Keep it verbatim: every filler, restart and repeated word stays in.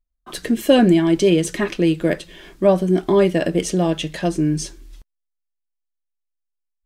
to confirm the I D as cattle egret rather than either of its larger cousins.